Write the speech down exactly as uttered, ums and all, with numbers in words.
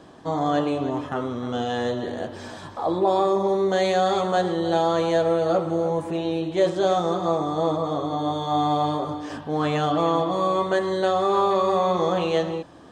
آل محمد. اللهم يا من لا يرغب في الجزاء ويا من لا